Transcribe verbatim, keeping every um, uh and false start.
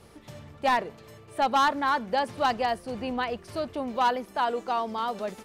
ત્યારે સવારના દસ વાગ્યા સુધીમાં એકસો ચુમ્વાલીસ તાલુકાઓમાં વરસાદ